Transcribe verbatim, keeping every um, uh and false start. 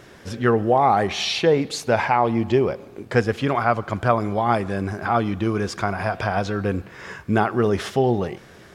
Your why shapes the how you do it. Because if you don't have a compelling why, then how you do it is kind of haphazard and not really fully.